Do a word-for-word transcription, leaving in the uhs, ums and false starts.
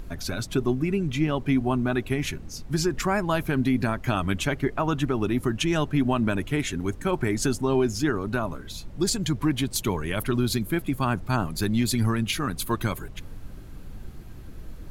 access to the leading G L P one medications. Visit try life M D dot com and check your eligibility for G L P one medication with copays as low as zero dollars. Listen to Bridget's story after losing fifty-five pounds and using her insurance for coverage.